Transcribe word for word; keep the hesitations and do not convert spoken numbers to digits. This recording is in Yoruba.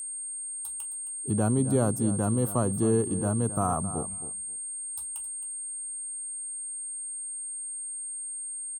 ìdá méjì àti ìdá mẹ́fà jẹ́ ìdá mẹ́ta àbọ̀.